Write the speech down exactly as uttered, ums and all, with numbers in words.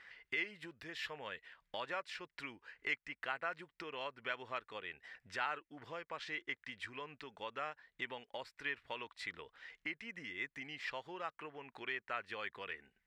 এই যুদ্ধের সময় অজাতশত্রু একটি কাঁটাযুক্ত রথ ব্যবহার করেন, যার উভয় পাশে একটি ঝুলন্ত গদা এবং অস্ত্রের ফলক ছিল। এটি দিয়ে তিনি শহর আক্রমণ করে তা জয় করেন।